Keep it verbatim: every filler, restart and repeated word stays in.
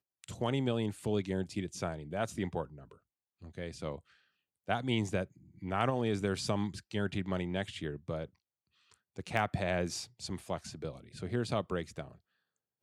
twenty million fully guaranteed at signing. That's the important number. Okay, so that means that not only is there some guaranteed money next year, but the cap has some flexibility. So here's how it breaks down.